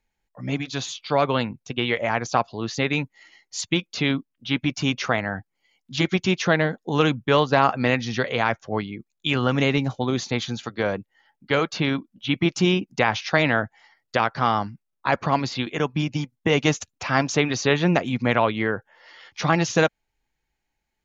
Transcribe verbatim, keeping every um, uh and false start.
or maybe just struggling to get your A I to stop hallucinating, speak to G P T Trainer. G P T Trainer literally builds out and manages your A I for you, eliminating hallucinations for good. Go to G P T trainer dot com. I promise you, it'll be the biggest time-saving decision that you've made all year. Trying to set up